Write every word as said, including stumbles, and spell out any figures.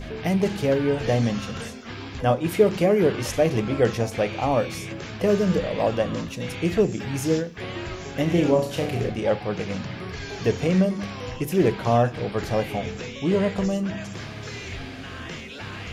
and the carrier dimensions. Now if your carrier is slightly bigger just like ours, tell them the allowed dimensions, it will be easier and they won't check it at the airport again. The payment is with a card over telephone. We recommend